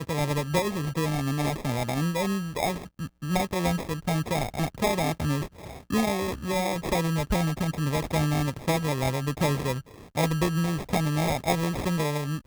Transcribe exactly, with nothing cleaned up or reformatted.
whatever that Bose is doing in the Minnesota. And, and as Michael Lynch would point out, uh, quite often is, you know, we're all excited and paying attention to what's going on at the federal level because of all the big news coming out. Every single